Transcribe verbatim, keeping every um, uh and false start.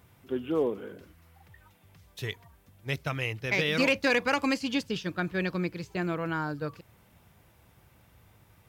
peggiore. Sì, nettamente, è eh, vero. Direttore, però come si gestisce un campione come Cristiano Ronaldo? Che...